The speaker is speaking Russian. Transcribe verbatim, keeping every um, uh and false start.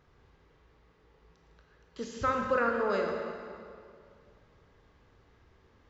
ты сам паранойя